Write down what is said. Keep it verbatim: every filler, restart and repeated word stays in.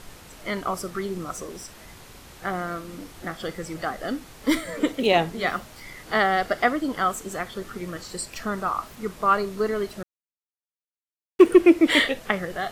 and also breathing muscles. Um, naturally, because you die then. yeah. Yeah. Uh, but everything else is actually pretty much just turned off. Your body literally turns off. I heard that.